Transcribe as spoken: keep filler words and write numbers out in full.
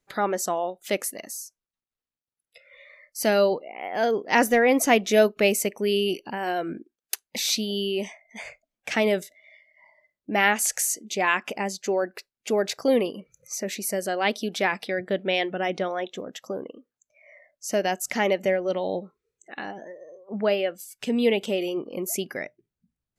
promise I'll fix this. So, uh, as their inside joke, basically, um, she kind of masks Jack as George George Clooney. So she says, I like you, Jack, you're a good man, but I don't like George Clooney. So that's kind of their little uh, way of communicating in secret.